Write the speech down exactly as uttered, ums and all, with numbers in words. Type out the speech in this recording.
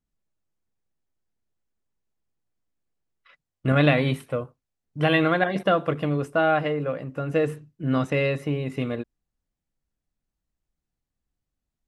No me la he visto. Dale, no me la he visto porque me gusta Halo, entonces no sé si, si me...